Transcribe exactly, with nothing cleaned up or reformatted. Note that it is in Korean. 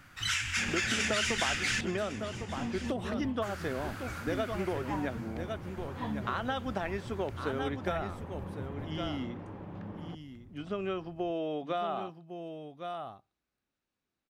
며칠 있다가 또 맞으시면 또 확인도 하세요. 내가 준 거 어딨냐고. 내가 준 거 어딨냐고. 안 하고 다닐 수가 없어요. 그러니까 이 윤석열 후보가, 윤석열 후보가